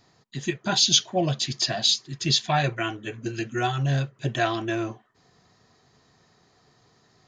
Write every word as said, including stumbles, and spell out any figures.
If it passes quality test, it is firebranded with the Grana Padano.